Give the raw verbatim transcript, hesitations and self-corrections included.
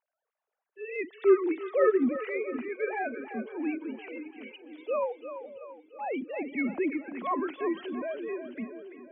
I think you think it's a conversation that is